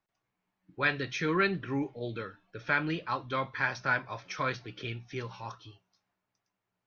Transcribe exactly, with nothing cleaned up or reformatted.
When the children grew older, the family outdoor pastime of choice became field hockey.